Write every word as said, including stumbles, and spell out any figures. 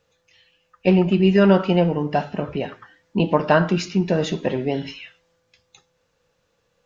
El individuo no tiene voluntad propia, ni por tanto instinto de supervivencia.